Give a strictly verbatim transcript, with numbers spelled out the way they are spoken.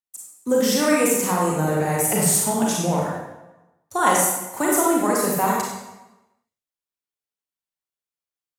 luxurious Italian leather bags, and so much more. Plus, Quince only works with fact